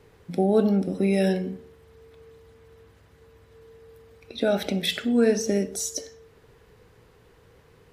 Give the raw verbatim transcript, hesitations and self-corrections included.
Boden berühren, wie du auf dem Stuhl sitzt.